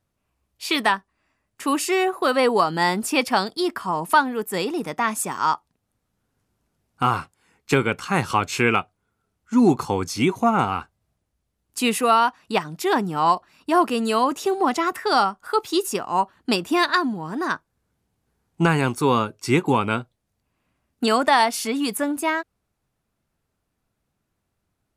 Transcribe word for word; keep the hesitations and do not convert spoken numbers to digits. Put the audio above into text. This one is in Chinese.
是的，厨师会为我们切成一口放入嘴里的大小。啊，这个太好吃了，入口即化啊！据说养这牛要给牛听莫扎特、喝啤酒、每天按摩呢。那样做结果呢？牛的食欲增加。